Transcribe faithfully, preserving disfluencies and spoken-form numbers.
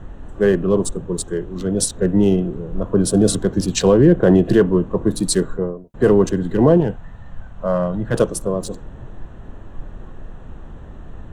в горе белорусско-польской уже несколько дней находится несколько тысяч человек. Они требуют пропустить их в первую очередь в Германию, не хотят оставаться